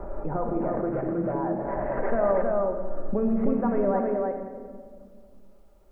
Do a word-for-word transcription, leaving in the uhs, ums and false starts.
You hope we get we get that. So, so when we see somebody like, like